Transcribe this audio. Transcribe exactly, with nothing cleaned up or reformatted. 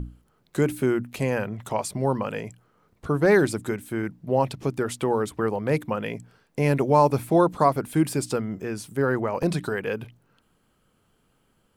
Good food can cost more money. Purveyors of good food want to put their stores where they'll make money, and while the for-profit food system is very well integrated,